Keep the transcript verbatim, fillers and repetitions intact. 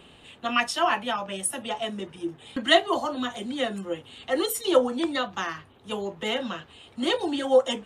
na makyerɛ wade a obeye sabia emmebiem bra bi wo honoma ani emre eno si ye wonyanya ba ye wo bema na emum ye wo